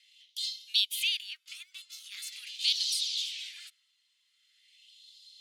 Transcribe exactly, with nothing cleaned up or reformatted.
Mitsiri vende guías por menos.